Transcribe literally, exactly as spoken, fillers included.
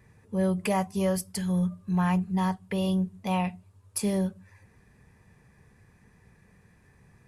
We'll get used to Mike not being there, too.